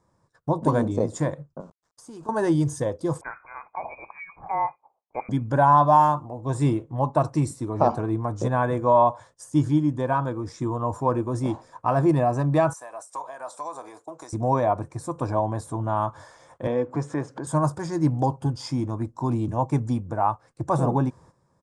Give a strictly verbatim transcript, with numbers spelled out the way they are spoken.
Molto Degli carini, insetti. cioè, sì, come degli insetti. Io vibrava mo- così, molto artistico, cioè te lo Ah, devi immaginare con sti fili di rame che uscivano fuori così. Alla fine la sembianza era sto, era sto coso che comunque si muoveva perché sotto ci avevo messo una... eh, queste spe- sono una specie di bottoncino piccolino che vibra, che poi sono mm, quelli